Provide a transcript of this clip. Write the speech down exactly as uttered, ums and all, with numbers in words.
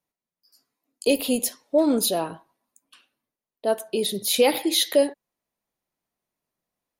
Ik hjit Honza, dat is in Tsjechyske